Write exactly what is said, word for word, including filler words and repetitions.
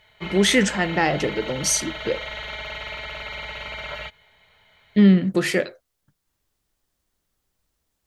不是穿戴着的东西，对。嗯，不是。